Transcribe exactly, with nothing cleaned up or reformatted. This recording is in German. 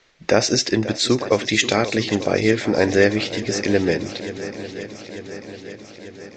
Das ist in Bezug auf die staatlichen Beihilfen ein sehr wichtiges Element.